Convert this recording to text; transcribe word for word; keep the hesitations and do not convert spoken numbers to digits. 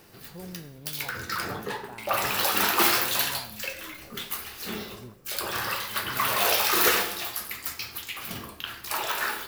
พรุ่งนี้มันวันตาย